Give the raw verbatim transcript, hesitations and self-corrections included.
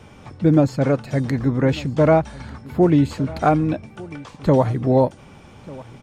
بمسرت حق جبر شبرا فولي سلطان توهيبو